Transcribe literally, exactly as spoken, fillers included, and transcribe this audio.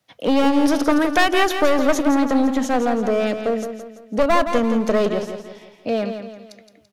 Y en sus comentarios, pues básicamente muchos hablan de pues debate entre ellos. Eh,